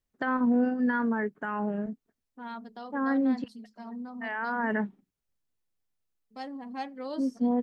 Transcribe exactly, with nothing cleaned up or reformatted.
ता हूँ ना मरता हूँ। हाँ बताओ बताओ, जान ना जी जीता हूँ ना मरता हूँ, यार। पर हर रोज घर